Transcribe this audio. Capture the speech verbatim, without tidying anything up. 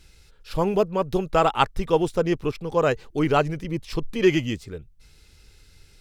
সংবাদমাধ্যম তাঁর আর্থিক অবস্থা নিয়ে প্রশ্ন করায় ওই রাজনীতিবিদ সত্যিই রেগে গিয়েছিলেন।